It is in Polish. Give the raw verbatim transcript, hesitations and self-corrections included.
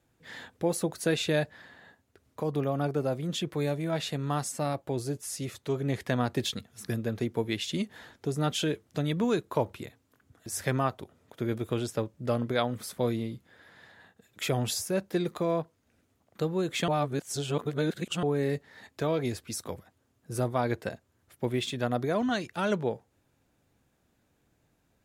Po sukcesie kodu Leonardo da Vinci pojawiła się masa pozycji wtórnych tematycznie względem tej powieści. To znaczy, to nie były kopie schematu, który wykorzystał Dan Brown w swojej książce, tylko to były książki, teorie spiskowe zawarte w powieści Dana Browna i albo